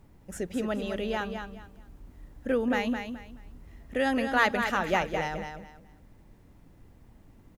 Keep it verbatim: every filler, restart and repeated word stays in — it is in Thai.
หนังสือพิมพ์วันนี้หรือยังรู้ไหมเรื่องนั้นกลายเป็นข่าวใหญ่แล้ว